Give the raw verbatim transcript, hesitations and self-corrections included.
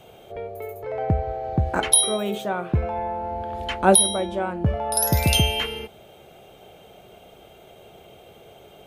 Croatia, Azerbaijan,